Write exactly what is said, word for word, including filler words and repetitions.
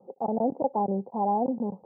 آنان که غنی‌ترند